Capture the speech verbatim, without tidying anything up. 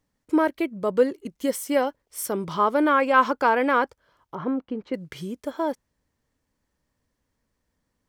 Market bubble इत्यस्य सम्भावनायाः कारणात् अहं किञ्चित् भीतः अस्मि।